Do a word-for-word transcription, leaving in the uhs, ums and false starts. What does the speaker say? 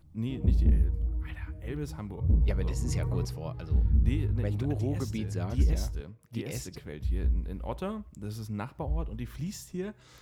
Nee, nicht die Elbe. Alter, Elbe ist Hamburg. Ja, aber das ist ja kurz vor, also die, ne, wenn du Ruhrgebiet Äste, sagst. Die Äste, ja. die, die Äste, Äste quält hier in, in Otter, das ist ein Nachbarort und die fließt hier